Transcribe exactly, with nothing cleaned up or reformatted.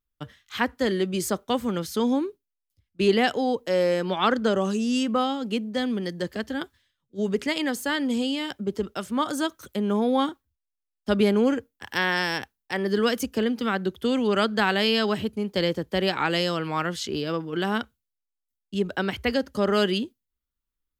حتى اللي بيثقفوا نفسهم بيلاقوا آه، معارضة رهيبة جدا من الدكاترة، وبتلاقي نفسها ان هي بتبقى في مأزق ان هو طب يا نور، آه انا دلوقتي اتكلمت مع الدكتور ورد عليا واحد اتنين تلاتة اتريق عليا ولا معرفش ايه. انا بقول لها يبقى محتاجة تقرري